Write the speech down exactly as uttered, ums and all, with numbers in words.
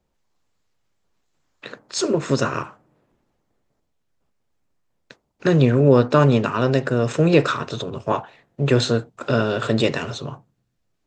这么复杂？那你如果当你拿了那个枫叶卡这种的话，你就是呃很简单了，是吗？